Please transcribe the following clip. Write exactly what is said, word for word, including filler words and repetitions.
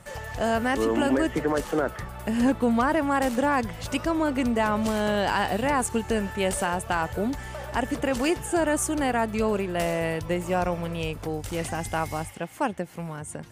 Uh, mi-ar fi plăcut. Mersi că m-ai sunat. Uh, cu mare, mare drag. Știi că mă gândeam, uh, reascultând piesa asta acum, ar fi trebuit să răsune radiourile de Ziua României cu piesa asta voastră. Foarte frumoasă.